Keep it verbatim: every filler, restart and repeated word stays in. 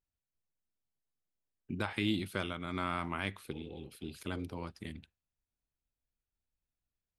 ده حقيقي فعلا، انا معاك في ال... في الكلام دوت يعني.